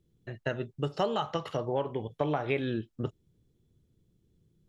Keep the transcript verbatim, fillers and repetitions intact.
انت بت- بتطلع طاقتك برضه، بتطلع غل،